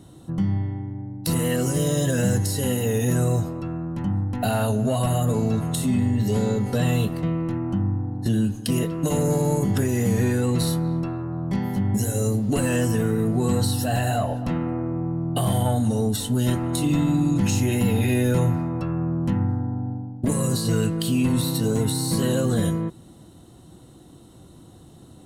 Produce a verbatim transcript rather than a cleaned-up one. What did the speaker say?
Telling a tale, I waddled to the bank to get more bills. The weather was foul, almost went to jail. Was accused of selling